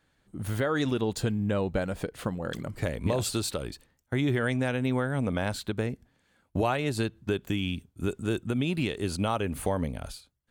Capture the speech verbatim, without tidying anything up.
very little to no benefit from wearing them. Okay, most yes. of the studies. Are you hearing that anywhere on the mask debate? Why is it that the, the, the, the media is not informing us?